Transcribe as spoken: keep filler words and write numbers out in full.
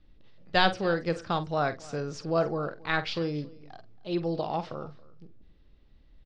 That's where it gets complex, is what we're actually able to offer.